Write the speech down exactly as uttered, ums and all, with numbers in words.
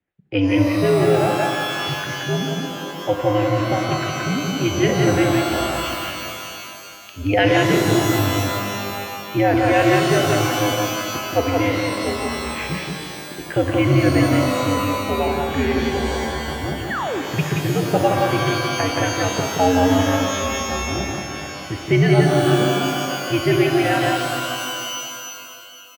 Eğlenceli olarak bu otolarımızdan bir kısmı gece öğrenmek. Diğer yerlerde diğer yerlerde kabine kabine yönetimi olan bir kısmı sabah erken kalkıp havlalar. Senin adını gece bekleyen